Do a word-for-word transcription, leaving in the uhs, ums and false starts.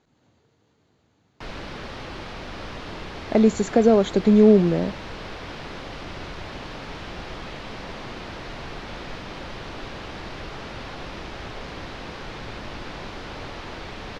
Алиса сказала, что ты не умная.